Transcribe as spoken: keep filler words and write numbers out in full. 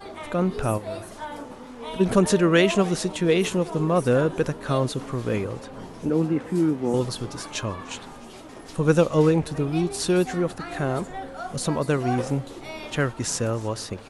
gunpowder. But in consideration of the situation of the mother, better counsel prevailed, and only a few revolvers were discharged. For whether owing to the rude surgery of the camp or some other reason, Cherokee Sal was sinking.